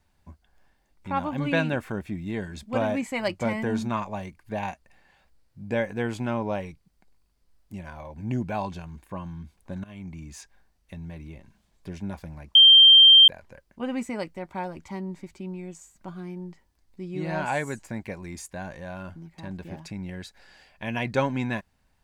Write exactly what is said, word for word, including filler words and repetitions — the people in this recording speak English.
You Probably. Know, I've been there for a few years, what but did we say, like but ten? There's not like that. There, there's no like, you know, New Belgium from the nineties in Medellin. There's nothing like that there. What did we say? Like they're probably like ten, fifteen years behind the U S. Yeah, I would think at least that. Yeah, ten to fifteen yeah. years, and I don't mean that